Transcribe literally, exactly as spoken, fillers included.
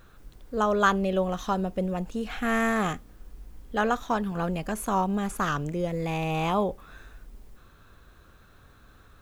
เรารันในโรงละครมาเป็นวันที่ห้าแล้วละครของเราเนี่ยก็ซ้อมมาสามเดือนแล้ว